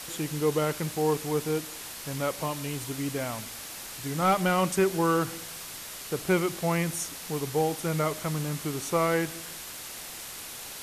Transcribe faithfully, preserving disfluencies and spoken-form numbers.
so you can go back and forth with it, and that pump needs to be down. Do not mount it where the pivot points, where the bolts end out coming in through the side.